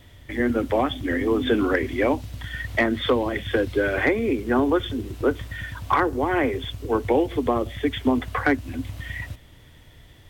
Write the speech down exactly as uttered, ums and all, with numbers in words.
here in the Boston area who was in radio. And so I said, uh, hey, you know, listen, let's, our wives were both about six months pregnant.